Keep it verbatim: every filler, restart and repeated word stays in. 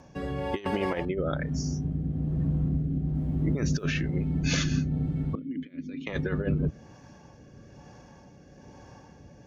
gave me my new eyes. You can still shoot me. Let me pass. I can't defend it.